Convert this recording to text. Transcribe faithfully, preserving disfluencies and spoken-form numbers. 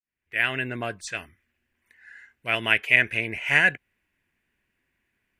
down in the mud some. While my campaign had